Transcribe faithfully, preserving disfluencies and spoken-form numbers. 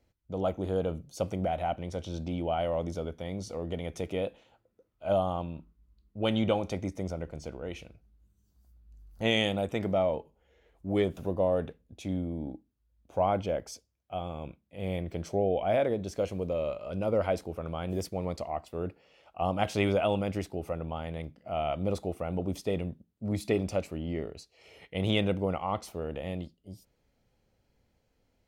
the likelihood of something bad happening, such as a D U I or all these other things, or getting a ticket, um, when you don't take these things under consideration. And I think about with regard to projects um, and control, I had a discussion with a, another high school friend of mine. This one went to Oxford. Um, actually, he was an elementary school friend of mine and uh, middle school friend, but we've stayed in we've stayed in touch for years. And he ended up going to Oxford, and he,